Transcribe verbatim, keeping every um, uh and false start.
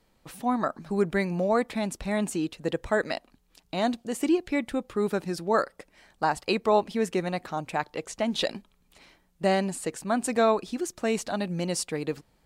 reformer who would bring more transparency to the department. And the city appeared to approve of his work. Last April, he was given a contract extension. Then, six months ago, he was placed on administrative leave.